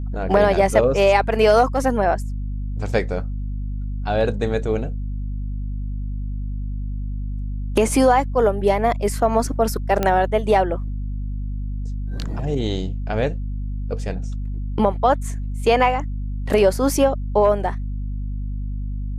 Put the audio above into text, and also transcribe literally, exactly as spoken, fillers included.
Ok, Bueno, ya se- dos. he aprendido dos cosas nuevas. Perfecto. A ver, dime tú una. ¿Qué ciudad colombiana es famosa por su carnaval del diablo? Ay, a ver, opciones. ¿Mompox, Ciénaga, Río Sucio o Honda?